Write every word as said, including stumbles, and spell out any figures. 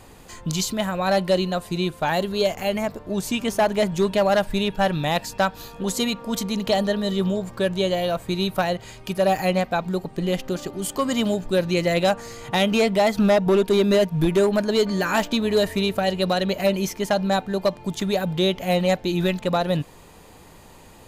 जिसमें हमारा Garena free fire भी है। एंड यहाँ पे उसी के साथ गैस जो कि हमारा फ्री फायर मैक्स था उसे भी कुछ दिन के अंदर में रिमूव कर दिया जाएगा फ्री फायर की तरह। एंड यहाँ पे आप लोग को प्ले स्टोर से उसको भी रिमूव कर दिया जाएगा। एंड ये गैस मैं बोलूँ तो ये मेरा वीडियो मतलब ये लास्ट ही वीडियो है फ्री फायर के बारे में। एंड इसके साथ मैं आप लोग को कुछ भी अपडेट एंड यहाँ पे इवेंट के बारे में